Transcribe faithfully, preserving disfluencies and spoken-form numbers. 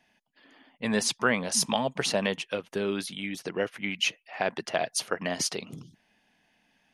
In the spring, a small percentage of those use the refuge habitats for nesting.